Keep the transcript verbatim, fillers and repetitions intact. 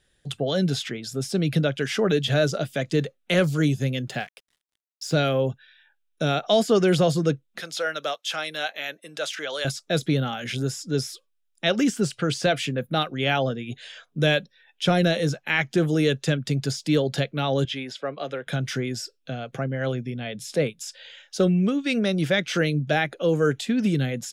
multiple industries. The semiconductor shortage has affected everything in tech. So uh, also, there's also the concern about China and industrial es- espionage. This, this, at least this perception, if not reality, that China is actively attempting to steal technologies from other countries, uh, primarily the United States. So moving manufacturing back over to the United States